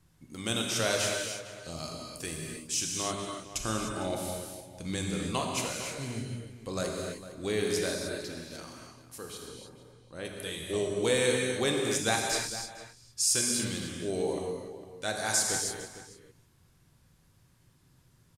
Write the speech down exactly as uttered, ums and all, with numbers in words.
The men are trash uh, thing should not turn off the men that are not trash. Mm-hmm. But like, where is that written down? First of all, right? Or where, when is that sentiment or that aspect